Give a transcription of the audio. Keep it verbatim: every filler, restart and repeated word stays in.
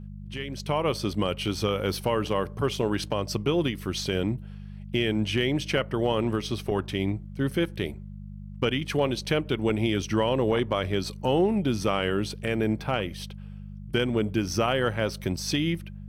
James taught us as much as uh, as far as our personal responsibility for sin in James chapter one, verses fourteen through fifteen. But each one is tempted when he is drawn away by his own desires and enticed. Then when desire has conceived,